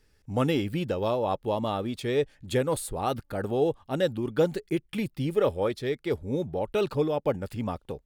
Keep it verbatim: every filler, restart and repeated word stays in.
મને એવી દવાઓ આપવામાં આવી છે જેનો સ્વાદ કડવો અને દુર્ગંધ એટલી તીવ્ર હોય છે કે હું બોટલ ખોલવા પણ નથી માંગતો.